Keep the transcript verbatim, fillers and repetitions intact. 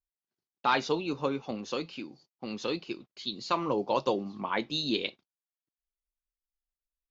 大嫂要去洪水橋洪水橋田心路嗰度買啲嘢